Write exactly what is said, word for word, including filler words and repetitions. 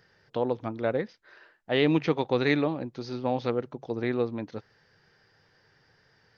todos los manglares. Ahí hay mucho cocodrilo, entonces vamos a ver cocodrilos mientras